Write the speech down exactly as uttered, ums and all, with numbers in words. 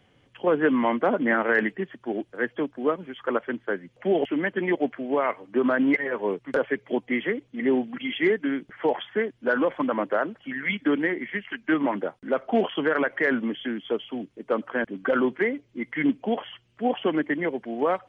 Troisième mandat, mais en réalité, c'est pour rester au pouvoir jusqu'à la fin de sa vie. Pour se maintenir au pouvoir de manière tout à fait protégée, il est obligé de forcer la loi fondamentale qui lui donnait juste deux mandats. La course vers laquelle M. Sassou est en train de galoper est une course pour se maintenir au pouvoir